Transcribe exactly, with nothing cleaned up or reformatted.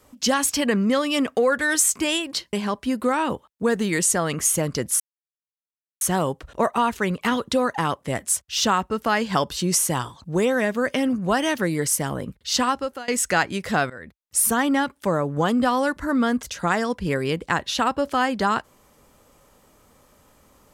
just hit a million orders stage to help you grow. Whether you're selling scented soap or offering outdoor outfits, Shopify helps you sell. Wherever and whatever you're selling, Shopify's got you covered. Sign up for a one dollar per month trial period at shopify dot com.